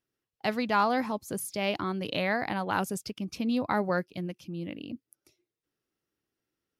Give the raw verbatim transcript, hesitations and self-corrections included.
Every dollar helps us stay on the air and allows us to continue our work in the community.